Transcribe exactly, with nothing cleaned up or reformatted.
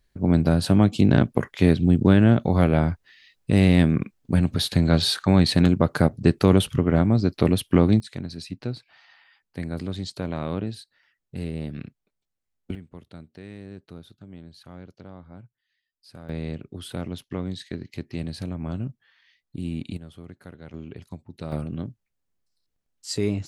Recomendada esa máquina porque es muy buena. Ojalá, em, bueno, pues tengas, como dicen, el backup de todos los programas, de todos los plugins que necesitas, tengas los instaladores. em, lo importante de todo eso también es saber trabajar, saber usar los plugins que, que tienes a la mano y, y no sobrecargar el, el computador, ¿no? Sí,